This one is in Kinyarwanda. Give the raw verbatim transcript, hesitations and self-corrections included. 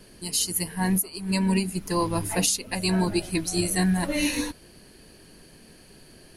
Yashyize hanze imwe muri video bafashe ari mu bihe byiza na